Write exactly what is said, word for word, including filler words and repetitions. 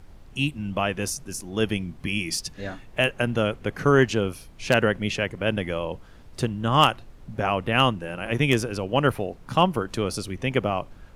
eaten by this this living beast. Yeah. And, and the, the courage of Shadrach, Meshach, Abednego to not bow down then, I think is, is a wonderful comfort to us as we think about